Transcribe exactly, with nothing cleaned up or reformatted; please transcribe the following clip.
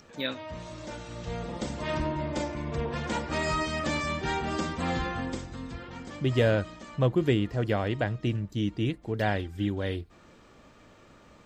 Yep. Bây giờ, mời quý vị theo dõi bản tin chi tiết của đài vê o a.